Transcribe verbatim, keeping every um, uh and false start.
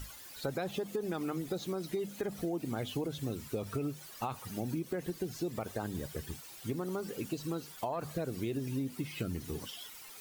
سدہ شیٚتھ تہٕ نمنمتس منٛز گٔیہِ ترٛےٚ فوج میسورس منٛز دٲخل، اکھ ممبئی پٮ۪ٹھٕ تہٕ زٕ برطانیہ پٮ۪ٹھٕ، یِمن منٛز أکِس منٛز آرتھر ویلزلی تہِ شٲمِل اوس۔